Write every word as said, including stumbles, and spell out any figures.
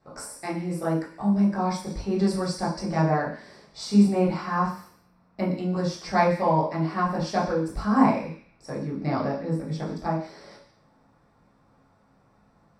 books. And he's like, oh my gosh, the pages were stuck together. She's made half an English trifle and half a shepherd's pie. So you nailed it. It is like a shepherd's pie.